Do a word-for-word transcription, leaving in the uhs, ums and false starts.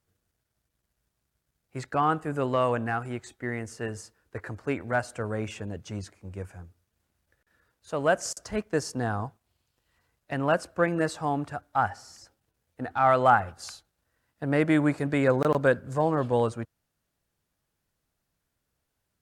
He's gone through the low, and now he experiences the complete restoration that Jesus can give him. So let's take this now, and let's bring this home to us in our lives. And maybe we can be a little bit vulnerable as we